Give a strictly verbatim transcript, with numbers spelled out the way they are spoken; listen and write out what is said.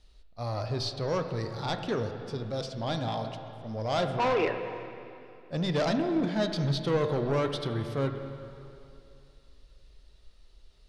uh, historically accurate, to the best of my knowledge, from what I've read. Oh, yes. Anita, I know you had some historical works to refer to.